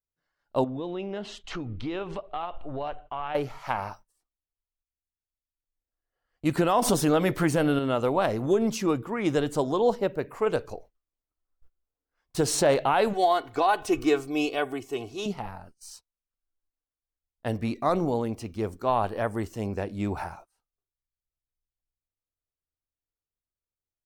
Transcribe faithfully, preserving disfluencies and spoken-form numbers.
a willingness to give up what I have. You can also see, let me present it another way. Wouldn't you agree that it's a little hypocritical to say, I want God to give me everything He has, and be unwilling to give God everything that you have?